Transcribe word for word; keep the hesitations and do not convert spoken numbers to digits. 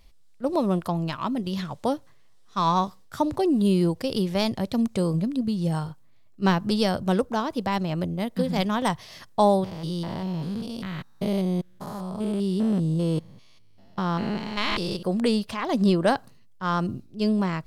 lúc mà mình còn nhỏ mình đi học á, họ không có nhiều cái event ở trong trường giống như bây giờ. Mà bây giờ mà lúc đó thì ba mẹ mình nó cứ thể nói là ô thì uh, cũng đi khá là nhiều đó. Uh, nhưng mà